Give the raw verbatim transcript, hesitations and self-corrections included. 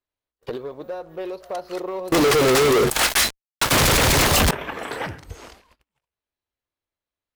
El hijo de puta ve los pasos rojos de los enemigos.